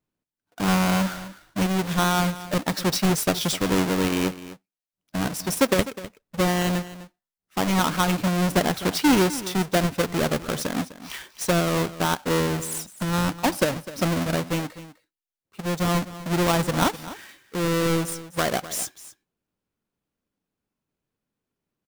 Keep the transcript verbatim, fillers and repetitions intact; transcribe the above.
uh, maybe you have an expertise that's just really, really uh, specific, then finding out how you can use that expertise to benefit the other person. So that is uh, also something that I think people don't utilize enough, is write-ups.